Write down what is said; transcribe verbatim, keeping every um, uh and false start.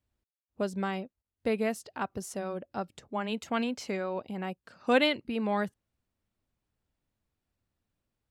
was my biggest episode of twenty twenty-two, and I couldn't be more